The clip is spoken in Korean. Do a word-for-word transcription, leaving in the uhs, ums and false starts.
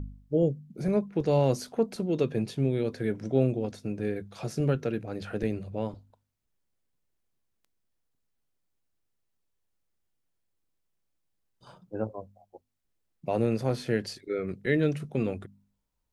오, 생각보다 스쿼트보다 벤치 무게가 되게 무거운 것 같은데 가슴 발달이 많이 잘 돼 있나 봐. 대단하다. 나는 사실 지금 일 년 조금 넘게